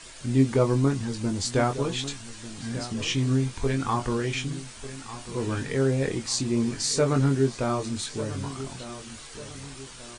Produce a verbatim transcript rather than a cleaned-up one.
A new government has been established and its machinery put in operation over an area exceeding seven hundred thousand square miles.